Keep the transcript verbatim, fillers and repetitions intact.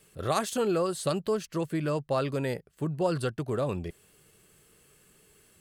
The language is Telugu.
రాష్ట్రంలో సంతోష్ ట్రోఫీలో పాల్గొనే ఫుట్బాల్ జట్టు కూడా ఉంది.